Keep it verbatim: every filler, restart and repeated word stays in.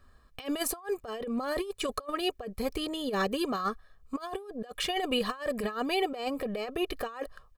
Amazon પર મારી ચુકવણી પદ્ધતિની યાદીમાં મારું દક્ષિણ બિહાર ગ્રામીણ બેંક ડેબિટ કાર્ડ